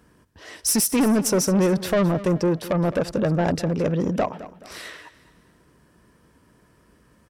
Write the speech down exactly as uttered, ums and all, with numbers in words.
Systemet så som det är utformat är inte utformat efter den värld som vi lever i idag.